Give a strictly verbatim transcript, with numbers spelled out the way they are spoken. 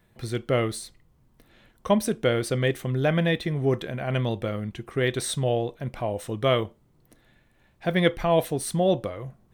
composite bows. Composite bows are made from laminating wood and animal bone to create a small and powerful bow. Having a powerful small bow